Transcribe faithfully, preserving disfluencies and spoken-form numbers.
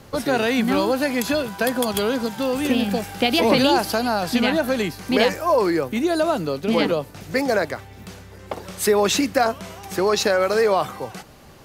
Vos te reís, ¿no? Pero vos sabés que yo, tal como te lo dejo todo bien. Sí. Esto, ¿te harías oh, feliz? Grasa, nada. Sí, mirá. Me haría feliz. Me, obvio. Iría lavando, te lo juro. Vengan acá. Cebollita, cebolla de verdeo, ajo.